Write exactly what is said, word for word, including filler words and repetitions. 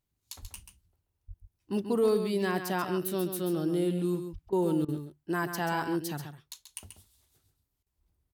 Mkpụrụ obi na-acha ntụ ntụ nọ n'elu koonu na-achara nchara.